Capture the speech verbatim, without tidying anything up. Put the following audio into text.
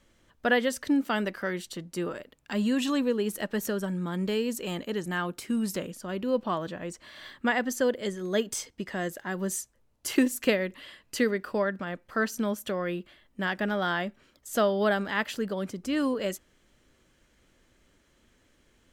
But I just couldn't find the courage to do it. I usually release episodes on Mondays, and it is now Tuesday, so I do apologize. My episode is late because I was too scared to record my personal story, not gonna lie. So what I'm actually going to do is